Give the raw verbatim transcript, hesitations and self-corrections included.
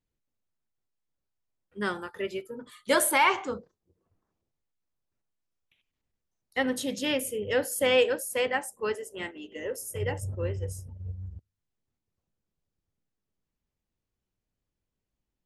Não, não acredito. Não. Deu certo? Eu não te disse? Eu sei, eu sei das coisas, minha amiga. Eu sei das coisas.